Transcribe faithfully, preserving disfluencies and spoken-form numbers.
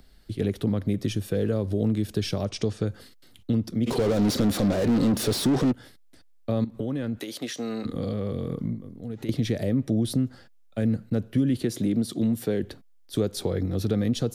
elektromagnetische Felder, Wohngifte, Schadstoffe und Mikroorganismen vermeiden und versuchen, ähm, ohne, einen technischen, äh, ohne technische Einbußen ein natürliches Lebensumfeld zu erzeugen. Also der Mensch hat